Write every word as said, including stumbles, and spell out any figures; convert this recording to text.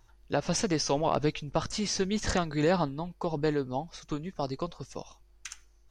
La façade est sombre avec une partie semi-triangulaire en encorbellement soutenue par des contreforts.